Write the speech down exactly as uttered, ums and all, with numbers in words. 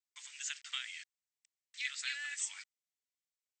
profundizar todavía. Quiero saber todo.